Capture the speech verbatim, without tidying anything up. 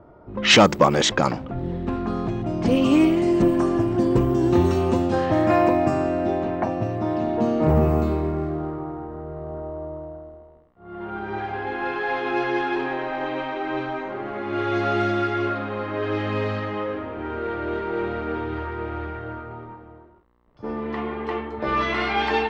Շատ բան էր կանում.